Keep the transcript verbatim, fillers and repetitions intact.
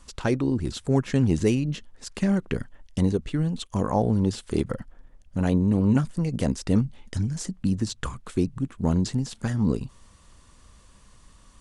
His title, his fortune, his age, his character, and his appearance are all in his favor, and I know nothing against him, unless it be this dark fate which runs in his family.